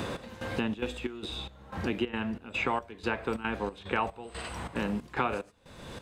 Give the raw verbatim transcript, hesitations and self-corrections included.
then just use, again, a sharp X-Acto knife or a scalpel and cut it.